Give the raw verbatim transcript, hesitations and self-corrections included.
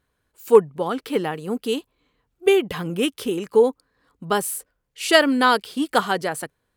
Fit بال کھلاڑیوں کے بے ڈھنگے کھیل کو بس شرمناک ہی کہا جا سکتا ہے۔